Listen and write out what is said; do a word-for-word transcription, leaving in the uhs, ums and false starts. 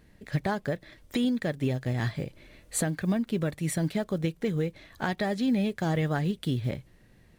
घटाकर तीन कर दिया गया है। संक्रमण की बढ़ती संख्या को देखते हुए आटाजी ने कार्यवाही की है।